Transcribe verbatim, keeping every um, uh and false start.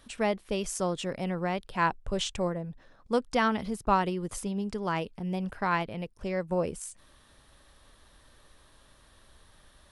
red-faced soldier in a red cap pushed toward him, looked down at his body with seeming delight, and then cried in a clear voice,